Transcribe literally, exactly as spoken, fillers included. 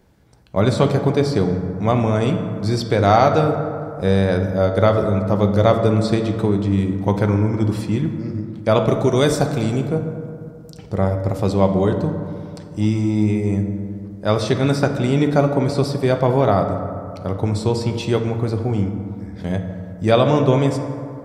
Olha só o que aconteceu. Uma mãe desesperada, é, estava grávida, não sei de, de qual era o número do filho. Uhum. Ela procurou essa clínica para fazer o aborto. E ela chegando nessa clínica, ela começou a se ver apavorada. Ela começou a sentir alguma coisa ruim, né? E ela mandou mensagem.